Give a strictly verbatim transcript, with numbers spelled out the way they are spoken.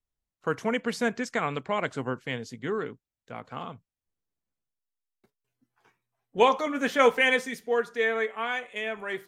for a twenty percent discount on the products over at fantasy guru dot com. Welcome to the show, Fantasy Sports Daily. I am Rafe